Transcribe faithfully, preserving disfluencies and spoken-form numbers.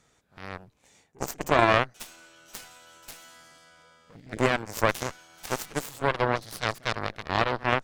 Um, this guitar, again, it's like, this, this is one of the ones that sounds kind of like an auto harp.